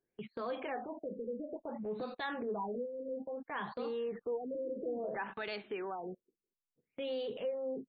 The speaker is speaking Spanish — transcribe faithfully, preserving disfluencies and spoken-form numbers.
Y soy, creo que se puso tan viral en un caso. Sí, estuvo muy fresco igual. Sí, en,